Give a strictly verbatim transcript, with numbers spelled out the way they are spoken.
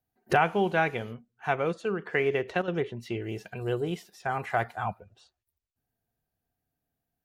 Dagul Dagum have also recreated television series and released soundtrack albums.